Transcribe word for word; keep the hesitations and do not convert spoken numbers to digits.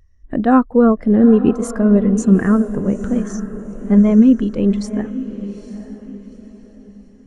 A dark well can only be discovered in some out-of-the-way place, and there may be dangers there.